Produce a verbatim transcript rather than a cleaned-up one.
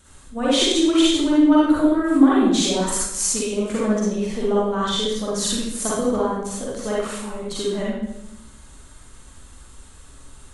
Why should you wish to win one corner of mine? She asked, stealing from underneath her long lashes one sweet, subtle glance that was like fire to him.